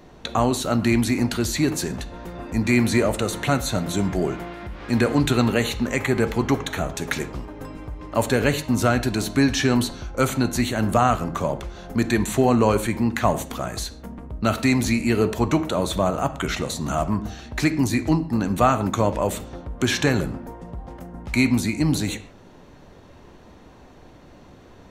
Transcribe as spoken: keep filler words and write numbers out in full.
aus, an dem Sie interessiert sind, indem Sie auf das Platzhand-Symbol in der unteren rechten Ecke der Produktkarte klicken. Auf der rechten Seite des Bildschirms öffnet sich ein Warenkorb mit dem vorläufigen Kaufpreis. Nachdem Sie Ihre Produktauswahl abgeschlossen haben, klicken Sie unten im Warenkorb auf Bestellen. Geben Sie im sich